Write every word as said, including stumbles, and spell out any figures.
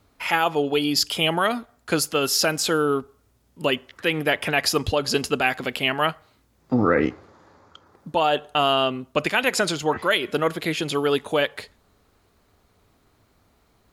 have a Waze camera because the sensor like thing that connects them plugs into the back of a camera. Right. But um, but the contact sensors work great. The notifications are really quick.